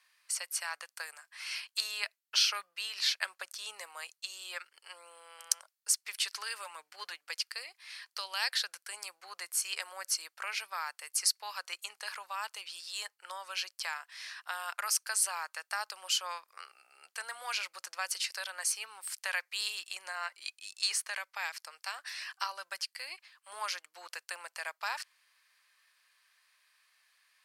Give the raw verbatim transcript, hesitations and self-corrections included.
ця дитина. І що більш емпатійними і співчутливими будуть батьки, то легше дитині буде ці емоції проживати, ці спогади інтегрувати в її нове життя, розказати, та, тому що ти не можеш бути двадцять чотири на сім в терапії і, на, і, і з терапевтом, та? Але батьки можуть бути тими терапевтами,